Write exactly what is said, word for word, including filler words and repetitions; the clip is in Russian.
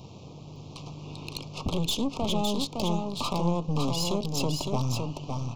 Включи, пожалуйста, «Холодное сердце два».